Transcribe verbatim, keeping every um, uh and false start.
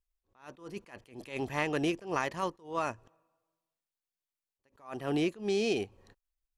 ปลาตัวที่กัดเก่งๆแพงกว่านี้ตั้งหลายเท่าตัวแต่ก่อนแถวนี้ก็มี